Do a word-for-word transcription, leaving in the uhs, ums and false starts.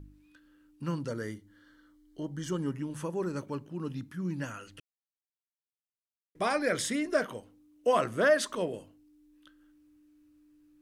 Non da lei. Ho bisogno di un favore da qualcuno di più in alto. Parli al sindaco o al vescovo.